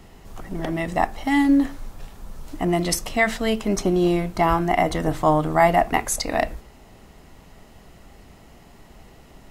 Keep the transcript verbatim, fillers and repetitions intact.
And remove that pin, and then just carefully continue down the edge of the fold right up next to it.